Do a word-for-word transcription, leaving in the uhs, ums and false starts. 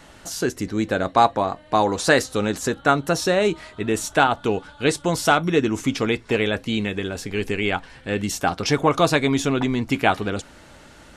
istituita da Papa Paolo sesto nel settantasei, ed è stato responsabile dell'ufficio lettere latine della segreteria eh, di Stato. C'è qualcosa che mi sono dimenticato della